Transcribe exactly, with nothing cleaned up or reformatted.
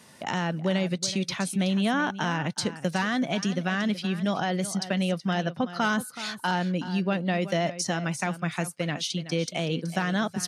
Um, went over to Tasmania. Uh, I took the van, Eddie the van. If you've not uh, listened to any of my other podcasts, um, you won't know that uh, myself, my husband actually did a van up, a